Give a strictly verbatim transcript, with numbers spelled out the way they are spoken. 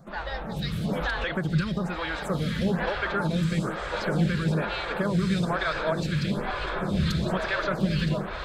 Take a picture for demo purposes while you're so the old, old picture and then new paper. It's got the new paper, isn't it? The camera will be on the market as of August fifteenth. Once the camera starts moving, it takes long.